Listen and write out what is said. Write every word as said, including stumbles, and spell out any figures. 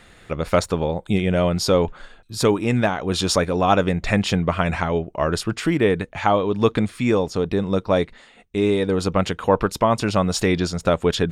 of a festival, you know, and so so in that was just like a lot of intention behind how artists were treated, how it would look and feel. So it didn't look like eh, there was a bunch of corporate sponsors on the stages and stuff, which had